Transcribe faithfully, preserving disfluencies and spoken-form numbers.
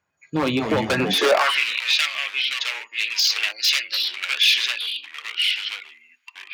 诺伊霍芬是奥地利上奥地利州林茨兰县的一个市镇。